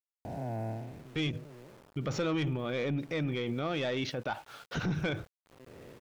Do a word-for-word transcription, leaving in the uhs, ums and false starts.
Sí, me pasó lo mismo en Endgame, ¿no? Y ahí ya está.